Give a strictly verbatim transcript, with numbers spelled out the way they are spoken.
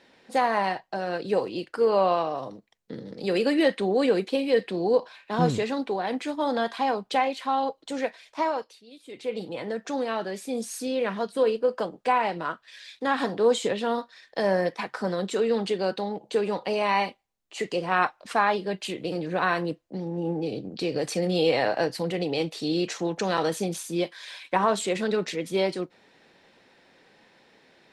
在呃有一个嗯有一个阅读，有一篇阅读，然后嗯学生读完之后呢，他要摘抄，就是他要提取这里面的重要的信息，然后做一个梗概嘛。那很多学生呃他可能就用这个东就用 A I。去给他发一个指令，就说啊，你你你这个，请你呃从这里面提出重要的信息，然后学生就直接就